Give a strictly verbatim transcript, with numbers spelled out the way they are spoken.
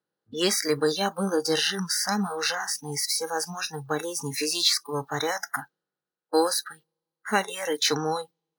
Если бы я был одержим самой ужасной из всевозможных болезней физического порядка, оспой, холерой, чумой,